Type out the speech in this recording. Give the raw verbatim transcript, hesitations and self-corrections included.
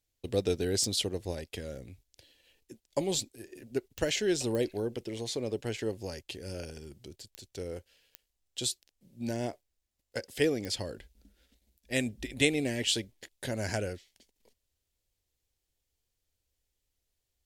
the brother, there is some sort of like, um, it almost the pressure is the right word, but there's also another pressure of like, uh, just not failing as hard. And Danny and I actually kind of had a